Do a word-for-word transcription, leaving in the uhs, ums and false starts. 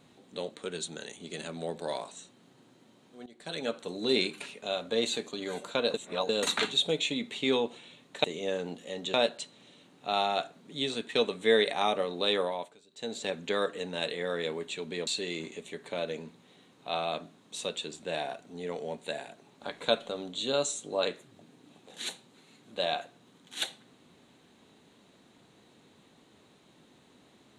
Don't put as many. You can have more broth. When you're cutting up the leek, uh, basically you're going to cut it like this, but just make sure you peel cut the end and just cut, uh, usually peel the very outer layer off because it tends to have dirt in that area, which you'll be able to see if you're cutting uh, such as that, and you don't want that. I cut them just like that.